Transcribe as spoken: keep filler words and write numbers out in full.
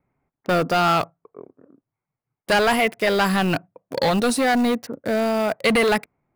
Tota, tällä hetkellähän on tosiaan niitä ö, edellä